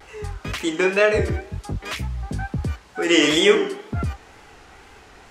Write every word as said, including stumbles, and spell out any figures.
പിന്നെന്താണ് ഒരു എലിയും